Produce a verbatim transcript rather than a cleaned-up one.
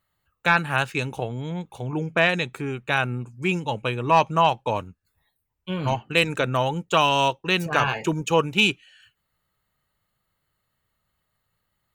การหาเสียงของของลุงแป๊ะเนี่ยคือการวิ่งออกไปรอบนอกก่อนเนาะเล่นกับน้องจอกเล่นกับชุมชนที่